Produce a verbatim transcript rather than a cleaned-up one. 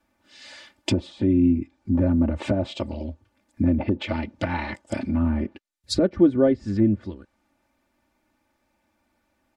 to see them at a festival and then hitchhike back that night. Such was Rice's influence.